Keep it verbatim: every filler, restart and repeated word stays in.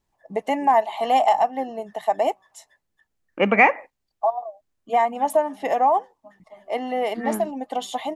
بتمنع الحلاقة قبل الانتخابات. إيه بجد؟ اه، يعني مثلا في ايران ال- الناس مم. اللي مترشحين